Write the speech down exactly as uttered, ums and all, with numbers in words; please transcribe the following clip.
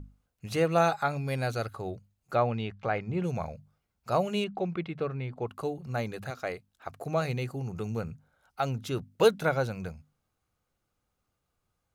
जेब्ला आं मेनेजारखौ गावनि क्लाइन्टनि रुमाव गावनि कम्पेटिटरनि क'टखौ नायनो थाखाय हाबखुमाहैनायखौ नुदोंमोन, आं जोबोद रागा जोंदों।